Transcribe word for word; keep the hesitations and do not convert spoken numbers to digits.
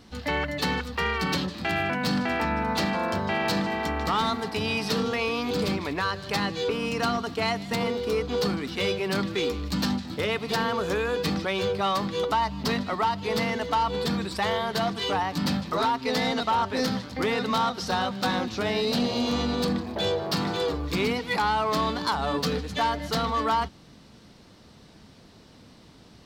From the Teasel Lane came a knock-at beat. All the cats and kittens were shaking their feet. Every time I heard the train come back with a rockin' and a boppin' to the sound of the track. A rockin' and a boppin', rhythm of the southbound train. It's hour on the hour, it starts some rock.